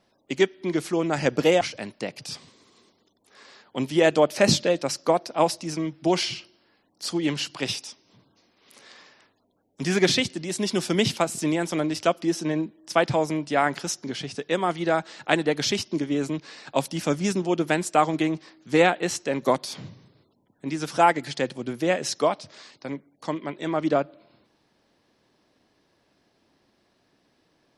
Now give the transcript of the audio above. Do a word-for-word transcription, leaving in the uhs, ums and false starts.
Ägypten geflohener Hebräer entdeckt. Und wie er dort feststellt, dass Gott aus diesem Busch zu ihm spricht. Und diese Geschichte, die ist nicht nur für mich faszinierend, sondern ich glaube, die ist in den zweitausend Jahren Christengeschichte immer wieder eine der Geschichten gewesen, auf die verwiesen wurde, wenn es darum ging, wer ist denn Gott? Wenn diese Frage gestellt wurde, wer ist Gott, dann kommt man immer wieder